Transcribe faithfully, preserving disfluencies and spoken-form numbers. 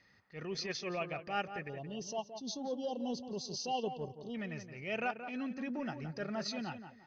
Que Rusia solo haga parte de la mesa si su gobierno es procesado por crímenes de guerra en un tribunal internacional.